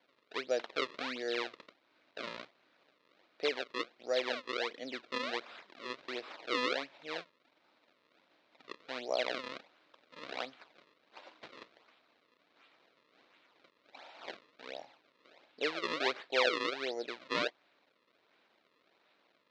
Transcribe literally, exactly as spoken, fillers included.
is by placing your uh, paperclip right into it, in between this nucleus area here. Turn the light on. on. Yeah. This is going to be a square over this.